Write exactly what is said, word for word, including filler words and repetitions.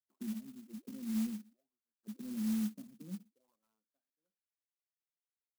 يبقى عندي ذاكرة للنت، عندي ذاكرة للمساحة كده